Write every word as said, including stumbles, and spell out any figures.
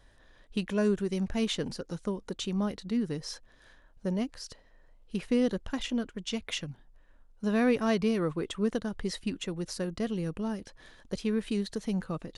He glowed with impatience at the thought that she might do this. The next, he feared a passionate rejection, the very idea of which withered up his future with so deadly a blight that he refused to think of it.